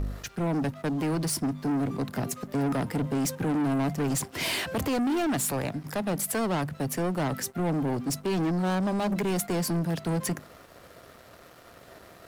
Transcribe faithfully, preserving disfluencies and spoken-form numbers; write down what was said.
prom, bet pat divdesmit un varbūt kāds pat ilgāk ir bijis prom no Latvijas. Par tiem iemesliem, kāpēc cilvēki pēc ilgākas prombūtnes pieņem lēmumu atgriezties un par to, cik